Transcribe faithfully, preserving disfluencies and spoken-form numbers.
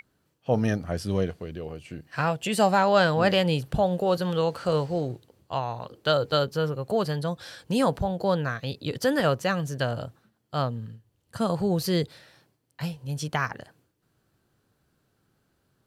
后面还是会回流回去。好，举手发问，威廉，你碰过这么多客户哦的的这个过程中，你有碰过哪一有真的有这样子的嗯客户是哎年纪大了，